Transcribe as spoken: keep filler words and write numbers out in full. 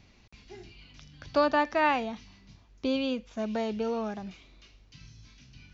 кто такая певица бэби лорен